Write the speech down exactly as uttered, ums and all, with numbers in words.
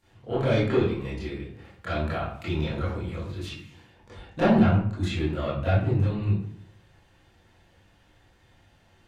我甲伊个人的这个感觉、经验甲分享就是，咱人有时阵哦，难免拢